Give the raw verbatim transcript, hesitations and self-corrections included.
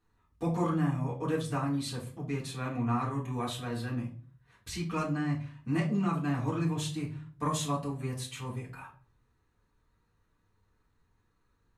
pokorného odevzdání se v oběť svému národu a své zemi, příkladné neúnavné horlivosti pro svatou věc člověka.